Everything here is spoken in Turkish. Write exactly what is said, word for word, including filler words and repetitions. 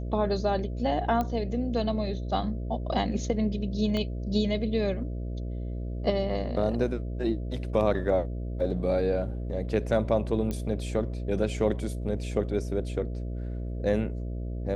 Bahar özellikle en sevdiğim dönem o yüzden. O, yani istediğim gibi giyine, giyinebiliyorum. Ee, Bende de de ilkbahar galiba ya. Yani keten pantolon üstüne tişört ya da şort üstüne tişört ve sweatshirt. En